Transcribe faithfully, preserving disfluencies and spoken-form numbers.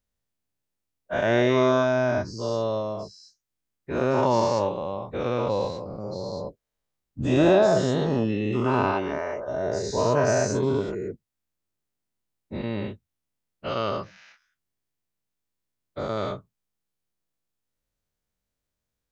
ايوه بالظبط كده. اه اه أمم. اه اه